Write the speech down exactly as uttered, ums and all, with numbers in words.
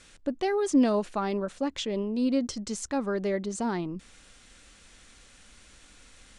but there was no fine reflection needed to discover their design.